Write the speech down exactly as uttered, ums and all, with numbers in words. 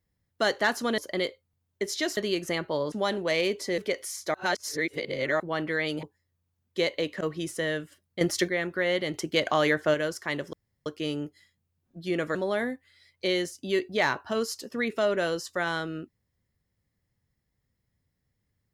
But that's when it's, and it, it's just the examples. One way to get started or wondering, get a cohesive Instagram grid and to get all your photos kind of looking universal is you, yeah, post three photos from